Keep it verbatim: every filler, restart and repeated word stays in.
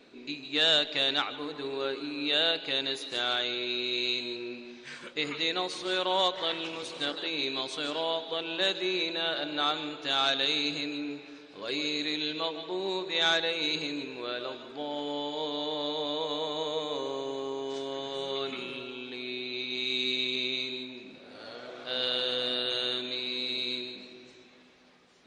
إياك نعبد وإياك نستعين اهدنا الصراط المستقيم صراط الذين أنعمت عليهم غير المغضوب عليهم ولا الضالين آمين.